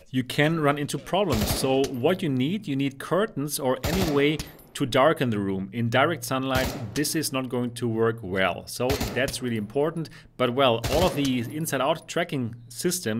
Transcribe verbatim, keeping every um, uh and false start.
you can run into problems. So what you need, you need curtains or any way to darken the room. In direct sunlight, this is not going to work well. So that's really important. But well, all of these inside-out tracking systems